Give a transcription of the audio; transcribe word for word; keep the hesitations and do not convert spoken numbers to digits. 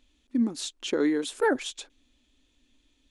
You must show yours first.